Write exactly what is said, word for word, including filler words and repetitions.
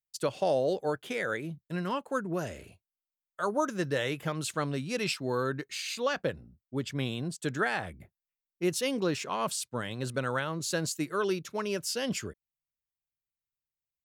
to haul or carry in an awkward way. Our word of the day comes from the Yiddish word schleppen, which means to drag. Its English offspring has been around since the early twentieth century.